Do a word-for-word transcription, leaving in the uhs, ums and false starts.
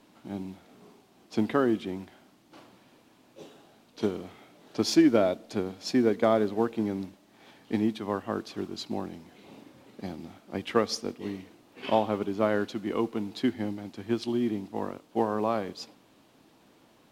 And it's encouraging to to see that, to see that God is working in, in each of our hearts here this morning. And I trust that we all have a desire to be open to Him and to His leading for, for our lives.